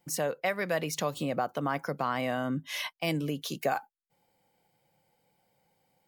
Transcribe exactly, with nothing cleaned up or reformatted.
So everybody's talking about the microbiome and leaky gut.